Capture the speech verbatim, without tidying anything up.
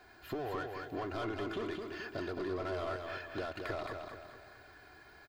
for one hundred including, and W N I R dot com.